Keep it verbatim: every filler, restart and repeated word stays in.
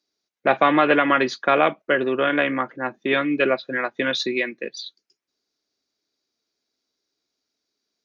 La fama de la mariscala perduró en la imaginación de las generaciones siguientes.